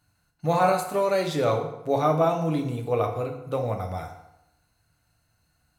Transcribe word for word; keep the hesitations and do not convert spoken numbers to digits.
महाराष्ट्र रायजोआव बहाबा मुलिनि गलाफोर दङ नामा?